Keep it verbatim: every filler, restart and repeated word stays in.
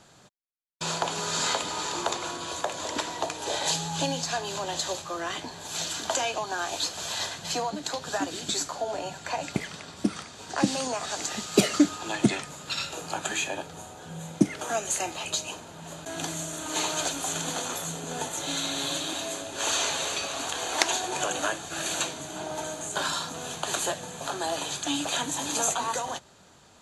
Anytime you want to talk, all right? Day or night. If you want to talk about it, you just call me, okay? I mean that, Hunter. I know you do. I appreciate it. We're on the same page then. Good on you, mate. Oh, that's it. I'm out. No, you can't send me. No, I'm going.